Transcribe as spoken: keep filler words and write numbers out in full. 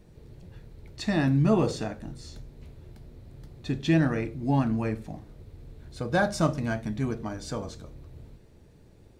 ten milliseconds to generate one waveform. So that's something I can do with my oscilloscope.